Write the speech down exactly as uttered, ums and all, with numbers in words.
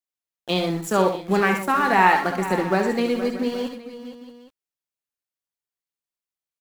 And so when I saw that, like I said, it resonated with me.